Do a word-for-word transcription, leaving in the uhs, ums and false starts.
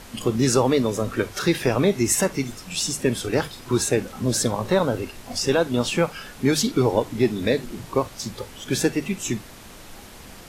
montre désormais dans un club très fermé des satellites du système solaire qui possèdent un océan interne avec Encelade bien sûr, mais aussi Europe, Ganymède ou encore Titan. Ce que cette étude suppose.